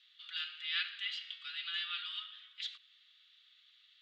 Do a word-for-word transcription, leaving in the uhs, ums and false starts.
plantearte si tu cadena de valor es